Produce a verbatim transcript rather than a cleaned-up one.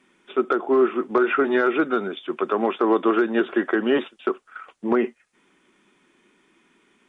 с такой уж большой неожиданностью, потому что вот уже несколько месяцев мы